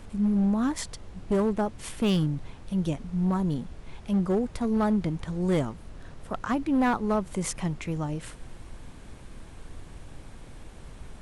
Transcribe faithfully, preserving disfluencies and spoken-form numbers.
then you must build up fame and get money and go to London to live, for I do not love this country life.